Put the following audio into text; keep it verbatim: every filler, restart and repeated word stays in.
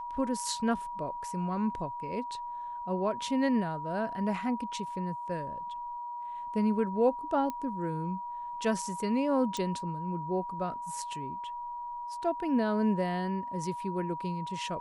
put a snuff box in one pocket, a watch in another, and a handkerchief in a third. Then he would walk about the room, just as any old gentleman would walk about the street, stopping now and then as if he were looking into shop